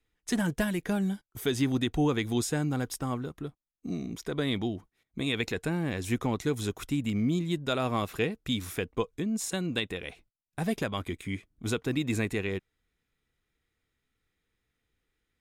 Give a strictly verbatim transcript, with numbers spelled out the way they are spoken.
Tu sais, dans le temps à l'école, là, vous faisiez vos dépôts avec vos scènes dans la petite enveloppe. Là. Hum, c'était bien beau. Mais avec le temps, à ce vieux compte-là vous a coûté des milliers de dollars en frais, puis vous ne faites pas une scène d'intérêt. Avec la banque Q, vous obtenez des intérêts